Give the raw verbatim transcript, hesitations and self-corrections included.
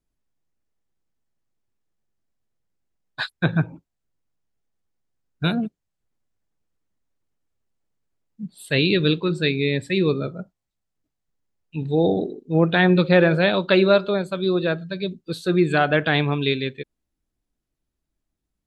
हाँ, सही है, बिल्कुल सही है, सही होता था। वो वो टाइम तो खैर ऐसा है, और कई बार तो ऐसा भी हो जाता था कि उससे भी ज्यादा टाइम हम ले लेते।